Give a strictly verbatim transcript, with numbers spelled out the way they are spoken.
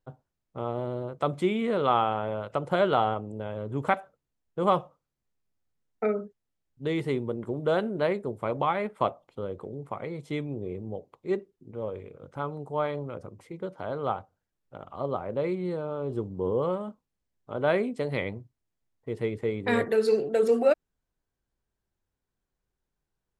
ờ, tâm trí là tâm thế là ờ, du khách, đúng không? Ừ. Đi thì mình cũng đến đấy cũng phải bái Phật, rồi cũng phải chiêm nghiệm một ít, rồi tham quan, rồi thậm chí có thể là ờ, ở lại đấy ờ, dùng bữa ở đấy chẳng hạn. Thì thì thì À, đầu dùng đầu dùng bữa.